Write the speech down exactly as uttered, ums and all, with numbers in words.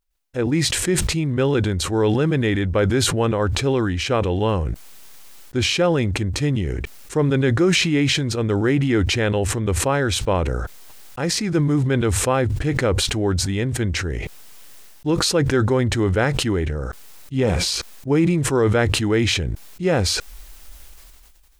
At least fifteen militants were eliminated by this one artillery shot alone. The shelling continued. From the negotiations on the radio channel from the fire spotter, I see the movement of five pickups towards the infantry. Looks like they're going to evacuate her. Yes. Waiting for evacuation. Yes.